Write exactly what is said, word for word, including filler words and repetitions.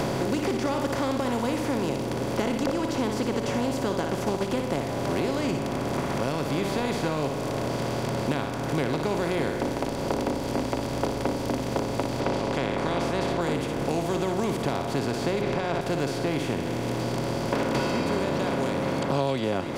We could draw the Combine away from you. That'd give you a chance to get the trains filled up before we get there. Really? Well, if you say so. Now, come here, look over here. Okay, across this bridge, over the rooftops, is a safe path to the station. You two head that way. Oh, yeah.